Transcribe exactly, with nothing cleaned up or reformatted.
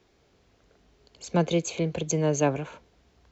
смотреть фильм про динозавров